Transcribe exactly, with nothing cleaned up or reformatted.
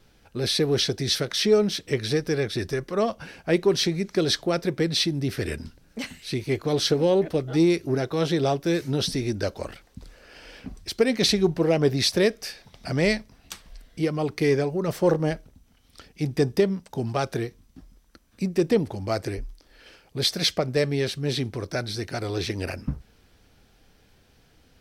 les seues satisfaccions, etcètera, etcètera. Però he aconseguit que les quatre pensin diferent. O sigui que qualsevol pot dir una cosa i l'altra no estiguin d'acord. Esperem que sigui un programa distret, amè, i amb el que d'alguna forma intentem combatre, intentem combatre les tres pandèmies més importants de cara a la gent gran.